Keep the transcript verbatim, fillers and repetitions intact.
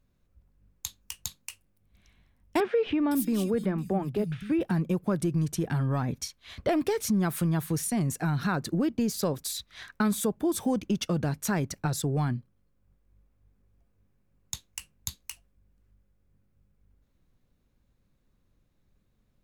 Every human being with them born get free and equal dignity and right. Them get nyafu nyafu sense and heart with they soft and suppose hold each other tight as one.